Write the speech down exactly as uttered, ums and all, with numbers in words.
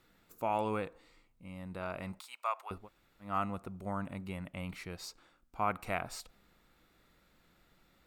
follow it and uh, and keep up with what's going on with the Born Again Anxious podcast.